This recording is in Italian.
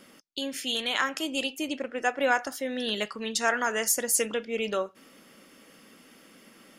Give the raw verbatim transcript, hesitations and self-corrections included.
Infine, anche i diritti di proprietà privata femminile cominciarono ad essere sempre più ridotti.